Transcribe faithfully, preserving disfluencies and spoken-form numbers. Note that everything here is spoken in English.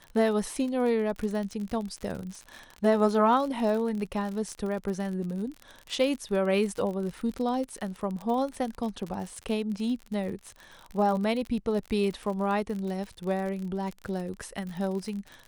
There was scenery representing tombstones. There was a round hole in the canvas to represent the moon. Shades were raised over the footlights, and from horns and contrabass came deep notes, while many people appeared from right and left wearing black cloaks and holding